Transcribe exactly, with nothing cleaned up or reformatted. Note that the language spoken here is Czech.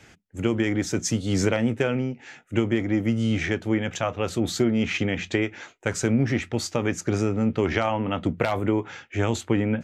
V době, kdy se cítíš zranitelný, v době, kdy vidíš, že tvoji nepřátelé jsou silnější než ty, tak se můžeš postavit skrze tento žálm na tu pravdu, že Hospodin